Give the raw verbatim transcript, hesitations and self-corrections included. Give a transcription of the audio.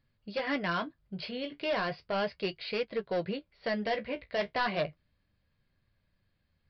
यह नाम झील के आसपास के क्षेत्र को भी संदर्भित करता है।